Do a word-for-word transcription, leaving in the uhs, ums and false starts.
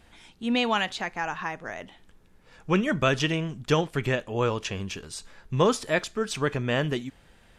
you may want to check out a hybrid. When you're budgeting, don't forget oil changes. Most experts recommend that you